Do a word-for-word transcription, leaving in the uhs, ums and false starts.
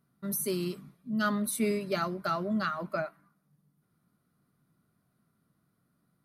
暗示暗處有狗咬腳